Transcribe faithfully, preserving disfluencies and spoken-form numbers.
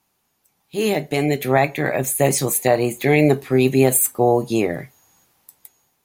He had been the director of social studies during the previous school year.